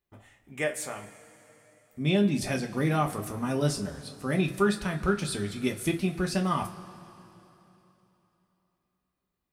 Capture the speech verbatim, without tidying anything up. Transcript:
Get some. MeUndies has a great offer for my listeners. For any first-time purchasers, you get fifteen percent off.